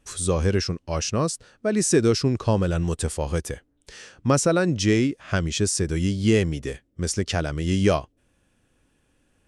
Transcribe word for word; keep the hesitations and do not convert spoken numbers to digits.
ظاهرشون آشناست ولی صداشون کاملا متفاوته. مثلا جی همیشه صدای ی میده، مثل کلمه یا.